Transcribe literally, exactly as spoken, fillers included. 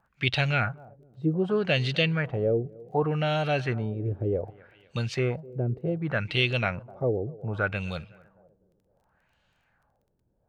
बिथाङा जिगुजौ दाइनजिदाइन मायथाइयाव अरुणा राजेनि रिहाईआव मोनसे दान्थे-बिदान्थे गोनां फावआव नुजादोंमोन।